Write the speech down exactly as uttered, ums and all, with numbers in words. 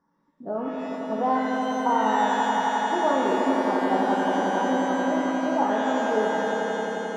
Đúng, thật ra, ờ, cái quan điểm mà học đại học, cái bạn ấy nói đúng, cái bạn ấy nói đúng.